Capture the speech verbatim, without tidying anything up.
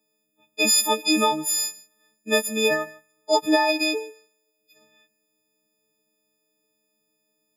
Is er iemand met meer opleiding?